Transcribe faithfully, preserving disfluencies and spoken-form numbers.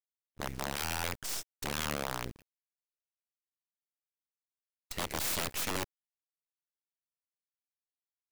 Relax down. Take a suction.